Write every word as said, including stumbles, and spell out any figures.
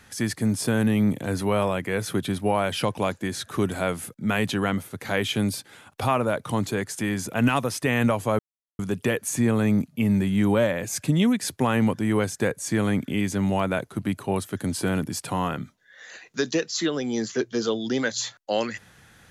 is concerning as well, I guess, which is why a shock like this could have major ramifications. Part of that context is another standoff over the debt ceiling in the U S. Can you explain what the U S debt ceiling is and why that could be cause for concern at this time? The debt ceiling is that there's a limit on